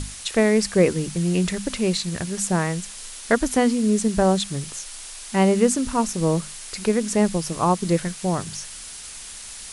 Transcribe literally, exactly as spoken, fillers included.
which varies greatly in the interpretation of the signs representing these embellishments, and it is impossible to give examples of all the different forms.